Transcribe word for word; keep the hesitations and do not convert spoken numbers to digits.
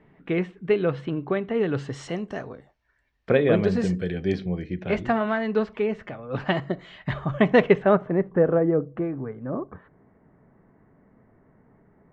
que es de los cincuenta y de los sesenta, güey. Previamente entonces, en periodismo digital. ¿Esta mamada en dos qué es, cabrón? Ahorita que estamos en este rollo, ¿qué, güey, no?